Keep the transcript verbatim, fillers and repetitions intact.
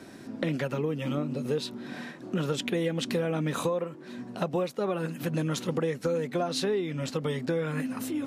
en Cataluña, ¿no? Entonces nosotros creíamos que era la mejor apuesta para defender nuestro proyecto de clase y nuestro proyecto de nación.